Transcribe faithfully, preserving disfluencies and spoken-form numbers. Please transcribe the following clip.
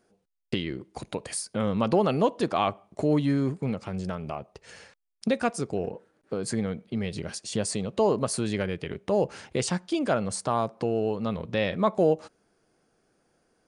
っていうことです。うん、まあどうなるのっていうか、あ、こういう風な感じなんだって。で、かつこう次のイメージがしやすいのと、まあ、数字が出てると、え借金からのスタートなので、まあこう